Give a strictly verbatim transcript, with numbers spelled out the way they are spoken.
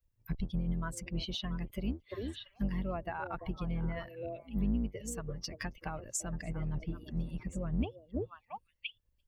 අපි ගෙනෙන මාසික විශේෂාංග අතරින් අඟහරුවාද අපි ගෙනෙන විනිවිද සමාජ කතිකාවල සමගයි දැන් අපි මේ එකතු වන්නේ.